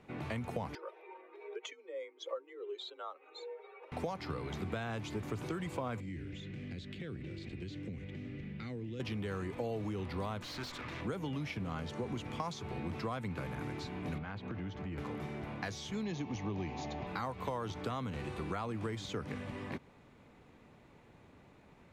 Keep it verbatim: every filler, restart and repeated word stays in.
and Quattro. The two names are nearly synonymous. Quattro is the badge that for thirty-five years has carried us to this point. Our legendary all-wheel drive system revolutionized what was possible with driving dynamics in a mass-produced vehicle. As soon as it was released, our cars dominated the rally race circuit.